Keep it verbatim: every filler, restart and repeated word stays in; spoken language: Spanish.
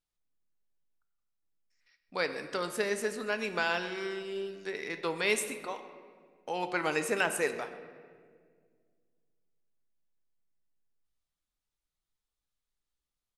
Bueno, entonces es un animal de- doméstico o permanece en la selva.